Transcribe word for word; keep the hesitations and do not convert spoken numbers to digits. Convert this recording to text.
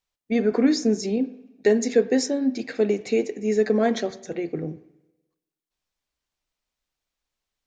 Wir begrüßen sie, denn sie verbessern die Qualität dieser Gemeinschaftsregelung.